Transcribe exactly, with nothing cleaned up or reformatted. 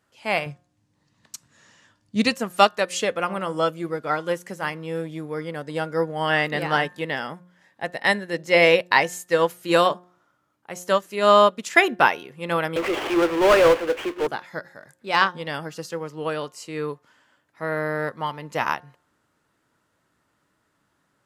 Okay. You did some fucked up shit, but I'm going to love you regardless because I knew you were, you know, the younger one. And, yeah. like, you know, at the end of the day, I still feel... I still feel betrayed by you. You know what I mean? Because she was loyal to the people that hurt her. Yeah. You know, her sister was loyal to her mom and dad.